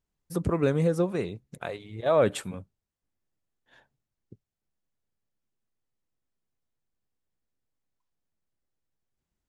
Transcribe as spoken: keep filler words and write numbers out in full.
do problema e resolver. Aí é ótimo.